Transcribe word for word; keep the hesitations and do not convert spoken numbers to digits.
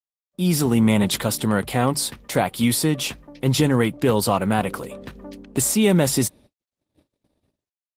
easily manage customer accounts, track usage, and generate bills automatically. The C M S is